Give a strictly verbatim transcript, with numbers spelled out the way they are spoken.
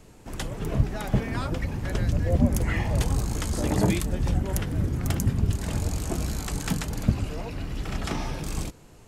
Six feet.